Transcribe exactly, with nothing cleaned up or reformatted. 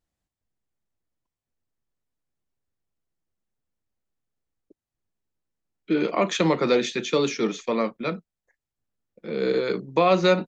E, akşama kadar işte çalışıyoruz falan filan. E, bazen